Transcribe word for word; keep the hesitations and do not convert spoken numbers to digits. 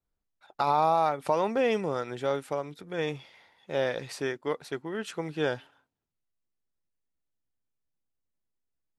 Ah, falam bem, mano. Já ouvi falar muito bem. É, você cu- você curte? Como que é?